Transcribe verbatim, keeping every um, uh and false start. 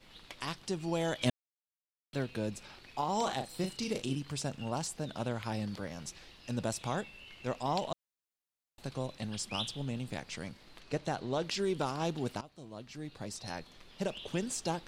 activewear, and other goods, all at fifty to eighty percent less than other high-end brands. And the best part? They're all ethical and responsible manufacturing. Get that luxury vibe without the luxury price tag. Hit up quince dot